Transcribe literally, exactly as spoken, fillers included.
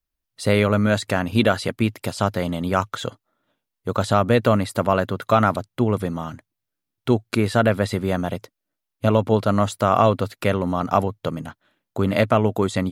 Se ei ole myöskään hidas ja pitkä sateinen jakso, joka saa betonista valetut kanavat tulvimaan, tukkii sadevesiviemärit ja lopulta nostaa autot kellumaan avuttomina kuin epälukuisen